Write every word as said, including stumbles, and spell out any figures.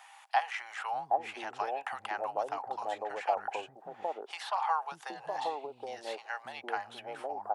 As usual, she had lighted her candle without closing her shutters. He saw her within as he had seen her many times before.